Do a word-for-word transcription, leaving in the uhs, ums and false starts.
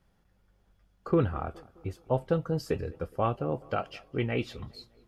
Koenraad is often considered the father of Dutch Renaissance.